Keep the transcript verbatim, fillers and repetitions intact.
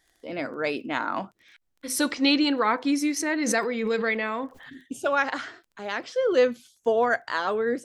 in it right now. So Canadian Rockies, you said? Is that where you live right now? So I I actually live four hours